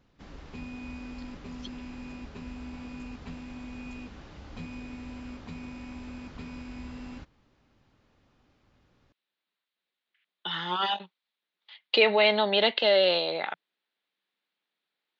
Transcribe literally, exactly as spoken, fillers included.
Ah, qué bueno, mira que